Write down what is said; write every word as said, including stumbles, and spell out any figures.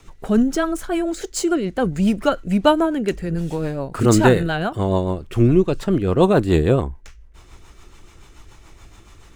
권장 사용 수칙을 일단 위가, 위반하는 게 되는 거예요. 그런데 그렇지 않나요? 어, 종류가 참 여러 가지예요.